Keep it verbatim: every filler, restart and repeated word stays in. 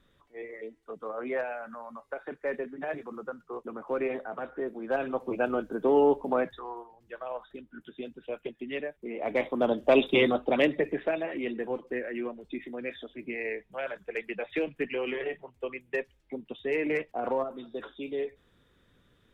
Eh, esto todavía no, no está cerca de terminar y por lo tanto lo mejor es, aparte de cuidarnos, cuidarnos entre todos, como ha hecho un llamado siempre el presidente Sebastián Piñera. Eh, acá es fundamental que nuestra mente esté sana y el deporte ayuda muchísimo en eso, así que nuevamente la invitación doble u doble u doble u punto mindep punto c l, arroba mindep chile.